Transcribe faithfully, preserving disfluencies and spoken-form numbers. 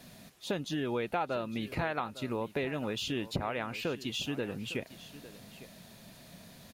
甚至伟大的米开朗基罗被认为是桥梁设计师的人选。